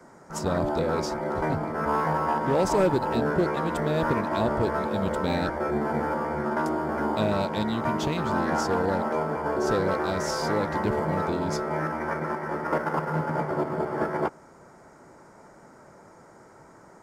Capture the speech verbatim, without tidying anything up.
Soft does. You also have an input image map and an output image map, uh, and you can change these. So, like, so I select a different one of these.